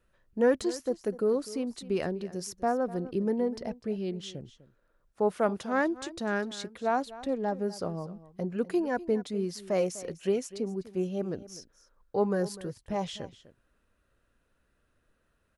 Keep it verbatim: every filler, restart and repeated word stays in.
Notice that the girl seemed to be under the spell of an imminent apprehension, for from time to time she clasped her lover's arm, and looking up into his face addressed him with vehemence, almost with passion.